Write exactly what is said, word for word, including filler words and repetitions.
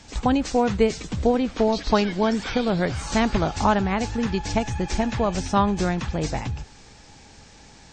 twenty-four bit forty-four point one kilohertz sampler automatically detects the tempo of a song during playback.